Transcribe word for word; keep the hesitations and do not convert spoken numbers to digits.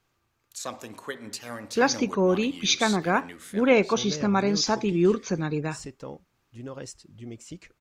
Plastiko hori, pixkanaka, gure ekosistemaren zati bihurtzen ari da.